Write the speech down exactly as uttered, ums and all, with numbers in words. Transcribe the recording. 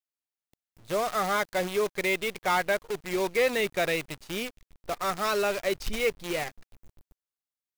जँ अहाँ कहियो क्रेडिट कार्डक उपयोगे नहि करैत छी तँ अहाँ लग अछिये किएक?